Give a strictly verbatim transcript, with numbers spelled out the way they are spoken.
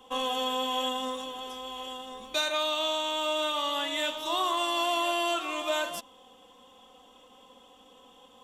برای